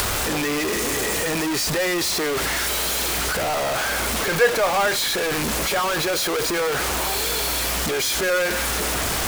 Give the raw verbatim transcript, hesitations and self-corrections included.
in the in these days to uh, convict our hearts and challenge us with your your Spirit